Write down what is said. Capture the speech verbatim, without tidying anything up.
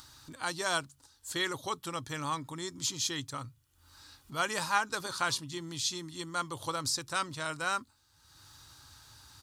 اگر فعل خودتون رو پنهان کنید میشین شیطان. ولی هر دفعه خشمگین میشی میگی من به خودم ستم کردم،